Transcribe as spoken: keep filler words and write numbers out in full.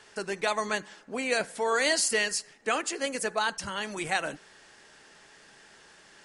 of the government. We, uh, for instance, don't you think it's about time we had a